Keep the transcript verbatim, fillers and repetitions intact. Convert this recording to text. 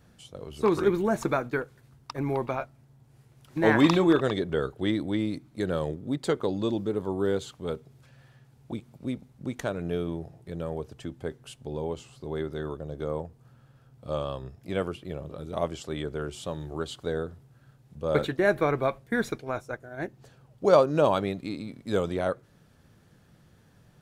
That was so pretty... it was less about Dirk and more about Nash. Oh, we knew we were going to get Dirk. We, we, you know, we took a little bit of a risk, but we, we, we kind of knew, you know, with the two picks below us, the way they were going to go. Um, you never, you know, obviously there's some risk there, but. But your dad thought about Pierce at the last second, right? Well, no, I mean, you know, the